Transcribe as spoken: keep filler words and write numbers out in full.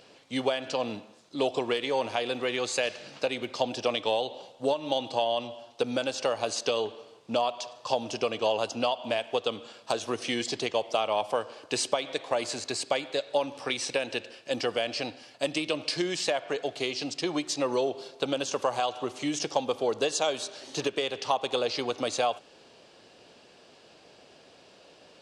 You went on local radio, on Highland Radio, said that he would come to Donegal. One month on, the Minister has still not come to Donegal, has not met with them, has refused to take up that offer, despite the crisis, despite the unprecedented intervention. Indeed, on two separate occasions, two weeks in a row, the Minister for Health refused to come before this House to debate a topical issue with myself.